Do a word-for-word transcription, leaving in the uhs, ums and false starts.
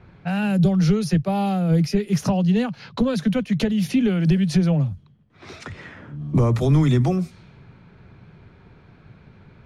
ah, dans le jeu, c'est pas ex- extraordinaire. Comment est-ce que toi tu qualifies le, le début de saison là ? Bah pour nous, il est bon.